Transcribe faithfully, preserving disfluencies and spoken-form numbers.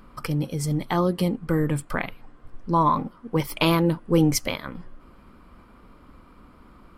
Falcon is an elegant bird of prey, long, with an wingspan.